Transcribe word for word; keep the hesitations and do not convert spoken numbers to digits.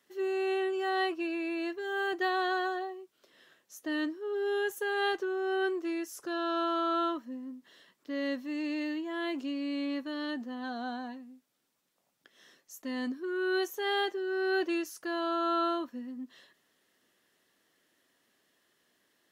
vill jag giva dig. Stenhuset under skogen, det vill jag giva dig. Stenhuset under skogen,